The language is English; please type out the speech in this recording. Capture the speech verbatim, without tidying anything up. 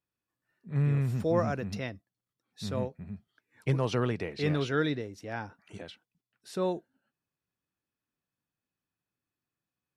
Mm-hmm. You know, four mm-hmm. out of ten. So mm-hmm. in those early days, in yes. those early days, yeah, yes. So